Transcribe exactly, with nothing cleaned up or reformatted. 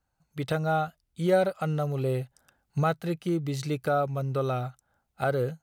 बिथाङा 'यार अन्नमुले', 'मातृ की बिजली का मंडोला' आरो